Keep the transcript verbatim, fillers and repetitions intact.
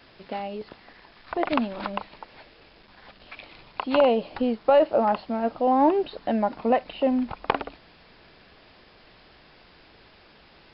guys. But anyways, so yeah, here's both of my smoke alarms in my collection.